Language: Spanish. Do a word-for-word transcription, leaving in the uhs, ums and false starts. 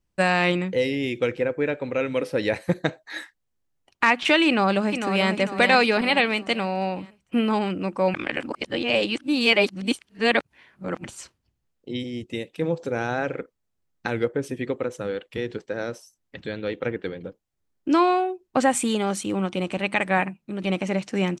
vaina. Ey, cualquiera puede ir a comprar almuerzo allá. Actually, no, los estudiantes, pero yo generalmente no, no, no como almuerzo. Oye, yo diría, yo diría, almuerzo. Y tienes que mostrar algo específico para saber que tú estás estudiando ahí para que te vendan. No, o sea, sí, no, sí, uno tiene que recargar, uno tiene que ser estudiante.